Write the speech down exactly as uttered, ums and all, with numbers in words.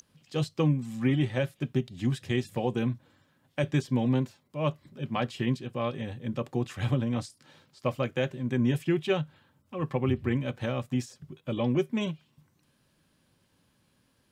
just don't really have the big use case for them at this moment, but it might change if I uh, end up go traveling or stuff like that in the near future. I will probably bring a pair of these along with me.